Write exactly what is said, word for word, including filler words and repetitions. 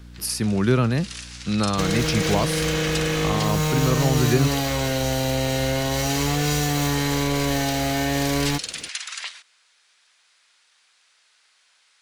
симулиране на нечен клас. А, примерно онзи ден